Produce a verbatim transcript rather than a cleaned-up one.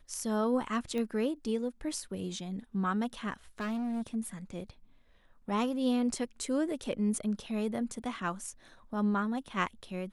So, after a great deal of persuasion, Mama Cat finally consented. Raggedy Ann took two of the kittens and carried them to the house, while Mama Cat carried